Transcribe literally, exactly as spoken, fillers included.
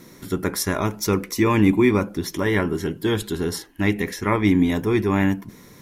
Kasutatakse adsorptsioonikuivatust laialdaselt tööstuses, näiteks ravimi- ja toiduainete